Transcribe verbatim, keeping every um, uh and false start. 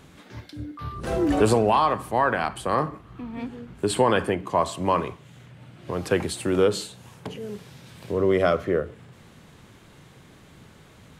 There's a lot of fart apps, huh? Mm-hmm. This one, I think, costs money. You want to take us through this? Sure. What do we have here?